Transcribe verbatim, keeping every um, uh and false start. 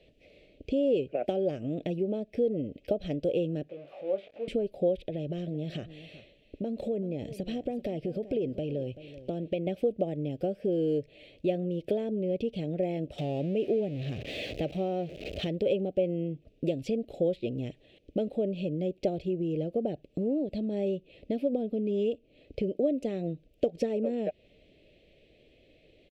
ที่ตอนหลังอายุมากขึ้นก็ผันตัวเองมาเป็นโค้ชผู้ช่วยโค้ชอะไรบ้างเนี่ยค่ะบางคนเนี่ยสภาพร่างกายคือเขาเปลี่ยนไปเลยตอนเป็นนักฟุตบอลเนี่ยก็คือยังมีกล้ามเนื้อที่แข็งแรงผอมไม่อ้วนค่ะแต่พอผันตัวเองมาเป็นอย่างเช่นโค้ชอย่างเงี้ยบางคนเห็นในจอทีวีแล้วก็แบบโอ้ทำไมนักฟุตบอลคนนี้ถึงอ้วนจังตกใจมาก